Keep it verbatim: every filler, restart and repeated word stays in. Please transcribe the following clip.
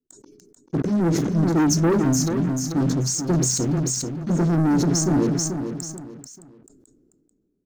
The parish contains Ravenston, part of Stubston, and the hamlet of Sale.